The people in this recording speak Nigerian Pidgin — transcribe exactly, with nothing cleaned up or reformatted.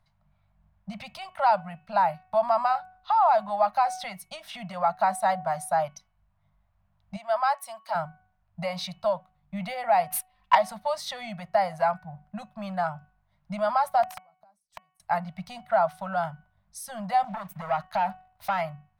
The pikin crab reply, "But mama, how I go waka straight if you dey waka side by side?" The mama think am, then she talk, "You dey right. I suppose show you better example. Look me now." The mama start to waka straight and the pikin crab follow am. Soon dem both dey waka fine.